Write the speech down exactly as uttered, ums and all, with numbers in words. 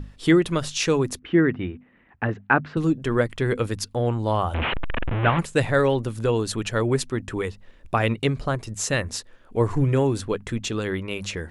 Here it must show its purity as absolute director of its own laws, not the herald of those which are whispered to it by an implanted sense or who knows what tutelary nature.